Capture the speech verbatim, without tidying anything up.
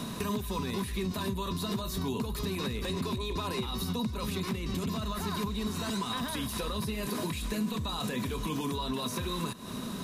gramofony, Puškin Time Warp za dvacku, koktejly, venkovní bary a vstup pro všechny do dvacet dva hodin zdarma. Přijď to rozjet už tento pátek do klubu nula nula sedm